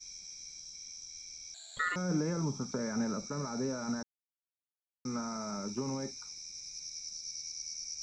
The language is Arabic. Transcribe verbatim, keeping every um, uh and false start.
اللي هي المسلسلات يعني الافلام العاديه يعني جون ويك